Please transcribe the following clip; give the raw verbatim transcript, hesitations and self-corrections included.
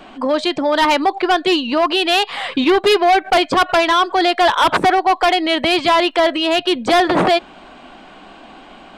घोषित होना है। मुख्यमंत्री योगी ने यूपी बोर्ड परीक्षा परिणाम को लेकर अफसरों को कड़े निर्देश जारी कर दिए हैं कि जल्द से